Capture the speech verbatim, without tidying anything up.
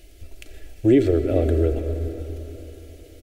Reverb algorithm.